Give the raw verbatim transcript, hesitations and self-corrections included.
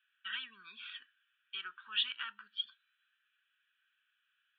réunissent et le projet aboutit.